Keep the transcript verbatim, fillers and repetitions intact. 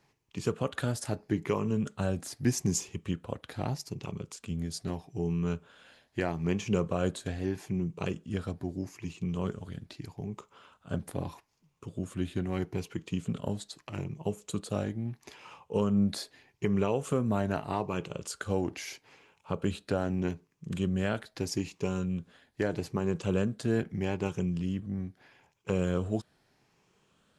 Dieser Podcast hat begonnen als Business-Hippie-Podcast und damals ging es noch um äh, ja, Menschen dabei zu helfen bei ihrer beruflichen Neuorientierung, einfach berufliche neue Perspektiven aus, ähm, aufzuzeigen. Und im Laufe meiner Arbeit als Coach habe ich dann gemerkt, dass ich dann, ja, dass meine Talente mehr darin liegen, äh, hoch